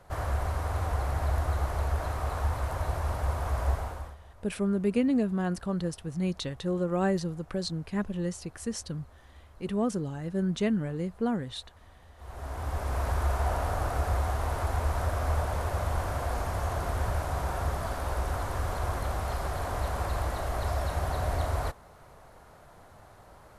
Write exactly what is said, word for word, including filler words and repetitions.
But from the beginning of man's contest with nature till the rise of the present capitalistic system, it was alive and generally flourished.